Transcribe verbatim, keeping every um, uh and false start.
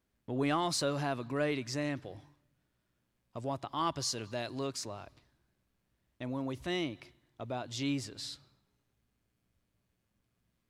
But we also have a great example of what the opposite of that looks like. And when we think about Jesus,